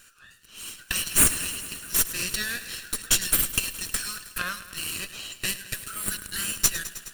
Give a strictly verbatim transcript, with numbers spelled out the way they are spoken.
It's better to just get the code out there and approve it later.